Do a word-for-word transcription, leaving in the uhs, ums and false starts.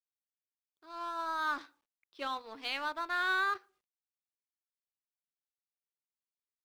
ああ、今日も平和だな。